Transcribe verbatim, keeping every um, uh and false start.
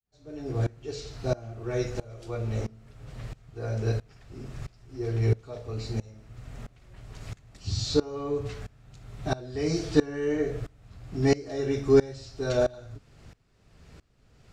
Husband and wife, just uh, write uh, one name, the, the, your, your couple's name. So uh, later, may I request uh,